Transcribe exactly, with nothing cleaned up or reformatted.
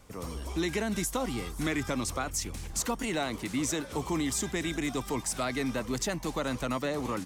Le grandi storie meritano spazio. Scoprila anche diesel o con il super ibrido Volkswagen da duecentoquarantanove euro al